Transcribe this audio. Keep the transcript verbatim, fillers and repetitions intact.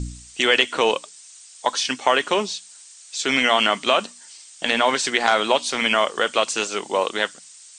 theoretical oxygen particles swimming around in our blood. And then obviously we have lots of them in our red blood cells as well. We have